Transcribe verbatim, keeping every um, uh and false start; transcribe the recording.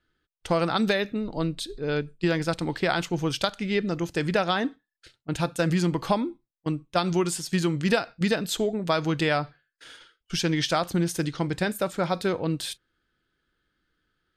teuren Anwälten und äh, die dann gesagt haben, okay, Einspruch wurde stattgegeben, dann durfte er wieder rein und hat sein Visum bekommen und dann wurde das Visum wieder, wieder entzogen, weil wohl der zuständige Staatsminister die Kompetenz dafür hatte und